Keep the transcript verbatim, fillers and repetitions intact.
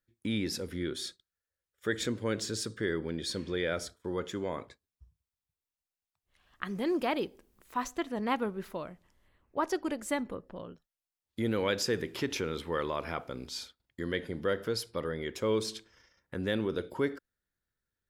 Ease of use. Friction points disappear when you simply ask for what you want. And then get it, faster than ever before. What's a good example, Paul? You know, I'd say the kitchen is where a lot happens. You're making breakfast, buttering your toast, and then with a quick